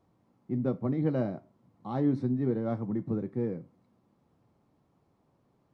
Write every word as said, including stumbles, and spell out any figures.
இந்த பணிகளை ஆய்வு செஞ்சு விரைவாக முடிப்பதற்கு